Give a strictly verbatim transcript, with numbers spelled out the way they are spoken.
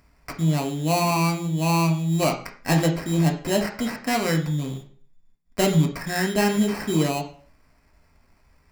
me a long, long look, as if he had just discovered me. Then he turned on his heel.